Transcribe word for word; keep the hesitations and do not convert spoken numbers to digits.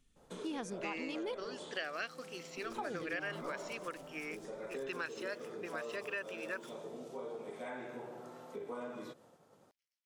He hasn't got any eh, todo el trabajo que hicieron para lograr algo así, porque es demasiada, demasiada creatividad.